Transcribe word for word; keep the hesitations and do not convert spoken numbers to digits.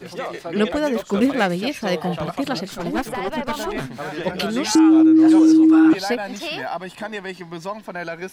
no pueda descubrir la belleza de compartir la sexualidad con otra persona. O que no se...